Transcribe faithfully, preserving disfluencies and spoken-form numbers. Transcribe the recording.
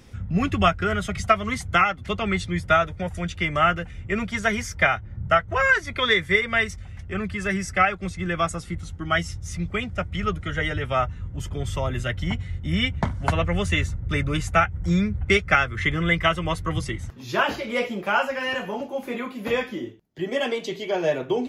Muito bacana, só que estava no estado, totalmente no estado, com a fonte queimada. Eu não quis arriscar, tá? Quase que eu levei, mas eu não quis arriscar. Eu consegui levar essas fitas por mais cinquenta pila do que eu já ia levar os consoles aqui. E vou falar pra vocês, o Play dois tá impecável. Chegando lá em casa eu mostro pra vocês. Já cheguei aqui em casa, galera, vamos conferir o que veio aqui. Primeiramente aqui, galera, Donkey